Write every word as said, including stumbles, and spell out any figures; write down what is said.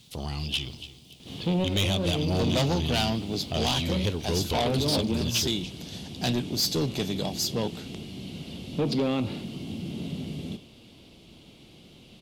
around you. You may have that moment. The level ground was blackened uh, as far as I could see, and it was still giving off smoke. It's gone.